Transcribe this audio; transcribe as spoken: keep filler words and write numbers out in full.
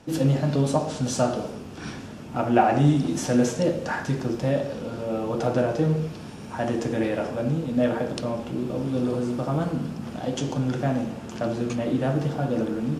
فنيحن توسق سلساتو قبل علي سلسلة تحت كلتا وتهدراتهم حدا تغير رغبني ناي بحق تنطو او يلو حزب كمان ايجو كن لكاني كابز ما اذا بدي حاجه لبلني